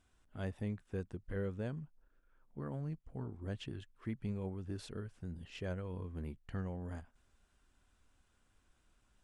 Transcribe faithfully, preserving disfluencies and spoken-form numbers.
I think that the pair of them were only poor wretches creeping over this earth in the shadow of an eternal wrath.